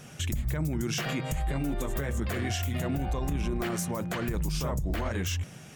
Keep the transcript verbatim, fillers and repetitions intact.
Кому вершки, кому-то в кайфы корешки, кому-то лыжи на асфальт, по лету шапку варишь.